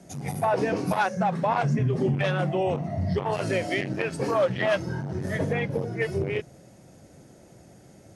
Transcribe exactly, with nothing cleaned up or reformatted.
que fazemos parte da base do governador João Azevedo, desse projeto que tem contribuído